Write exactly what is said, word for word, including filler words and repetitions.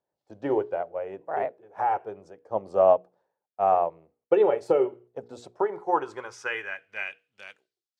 to do it that way. It, right. it, it happens. It comes up. Um, but anyway, so if the Supreme Court is going to say that that that